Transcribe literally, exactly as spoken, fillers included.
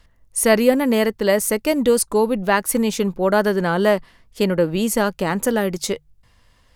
சரியான நேரத்துல second dose Covid vaccination போடாததுனால என்னோட வீசா கேன்சல் ஆயிடுச்சு.